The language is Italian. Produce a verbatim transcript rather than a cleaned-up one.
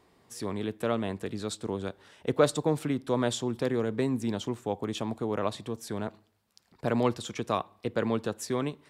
letteralmente disastrose, e questo conflitto ha messo ulteriore benzina sul fuoco. Diciamo che ora la situazione per molte società e per molte azioni